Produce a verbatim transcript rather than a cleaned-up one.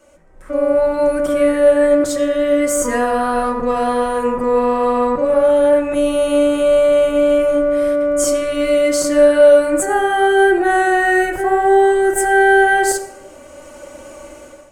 普天之下，万国万民齐声赞美。